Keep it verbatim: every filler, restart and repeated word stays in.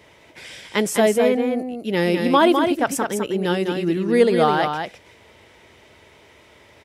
And so, and so then, then, you know, you, know, you might you even might pick up something, something that you know that you, that you would really, really like, like